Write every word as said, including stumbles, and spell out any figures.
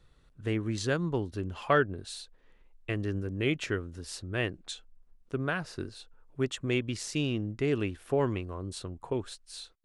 They resembled in hardness and in the nature of the cement the masses which may be seen daily forming on some coasts.